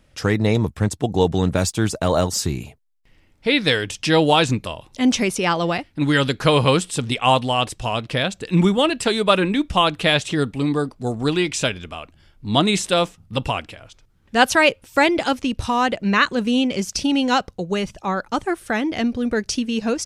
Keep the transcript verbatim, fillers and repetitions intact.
Trade name of Principal Global Investors, L L C. Hey there, it's Joe Weisenthal. And Tracy Alloway. And we are the co-hosts of the Odd Lots podcast. And we want to tell you about a new podcast here at Bloomberg we're really excited about. Money Stuff, the podcast. That's right. Friend of the pod, Matt Levine, is teaming up with our other friend and Bloomberg T V host,